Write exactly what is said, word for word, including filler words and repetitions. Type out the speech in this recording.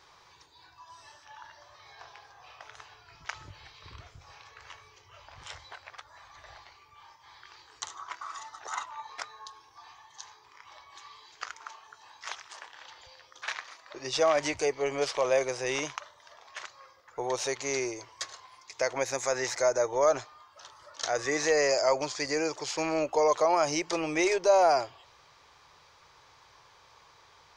Vou deixar uma dica aí para os meus colegas aí, para você que está começando a fazer escada agora. Às vezes é, alguns pedreiros costumam colocar uma ripa no meio da